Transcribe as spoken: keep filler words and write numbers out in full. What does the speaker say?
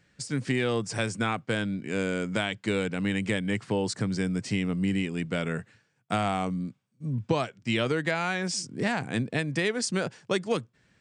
Justin Fields has not been uh, that good. I mean, again, Nick Foles comes in the team immediately better. Um, but the other guys, yeah. And, and Davis Mills, like, look,